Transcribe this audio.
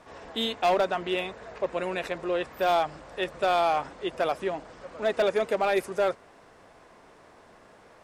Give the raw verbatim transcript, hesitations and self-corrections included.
y ahora también, por poner un ejemplo, esta, esta instalación. Una instalación que van a disfrutar